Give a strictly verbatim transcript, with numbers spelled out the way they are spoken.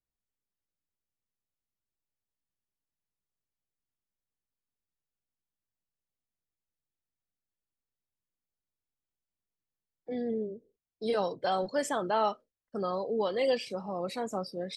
嗯，有的，我会想到可能我那个时候上小学的时